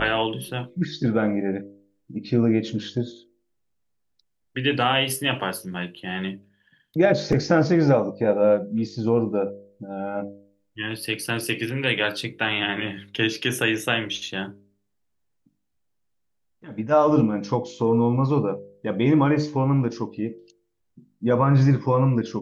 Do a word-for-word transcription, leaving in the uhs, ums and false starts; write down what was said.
Bayağı olduysa. Geçmiştir ben gireli. İki yılı geçmiştir. Bir de daha iyisini yaparsın belki yani. Gerçi seksen sekiz aldık ya da iyisi zordu da. Ee, Yani seksen sekizin de gerçekten yani keşke sayısaymış ya. ya bir daha alırım yani çok sorun olmaz o da. Ya benim ALES puanım da çok iyi. Yabancı dil puanım da çok